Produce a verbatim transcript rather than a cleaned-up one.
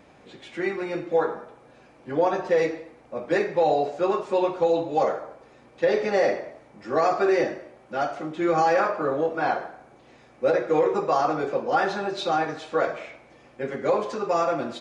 It's extremely important. You want to take a big bowl, fill it full of cold water. Take an egg, drop it in, not from too high up or it won't matter. Let it go to the bottom. If it lies on its side, it's fresh. If it goes to the bottom and